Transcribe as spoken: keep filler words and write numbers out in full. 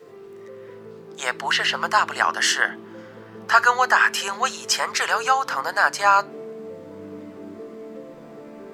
也不是什么大不了的事。他跟我打听我以前治疗腰疼的那家